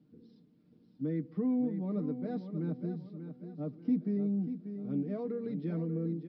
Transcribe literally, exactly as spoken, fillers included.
may prove one of the best methods of keeping an elderly gentleman